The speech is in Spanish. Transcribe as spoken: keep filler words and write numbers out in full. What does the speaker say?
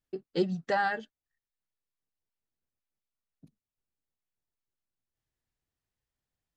evitar.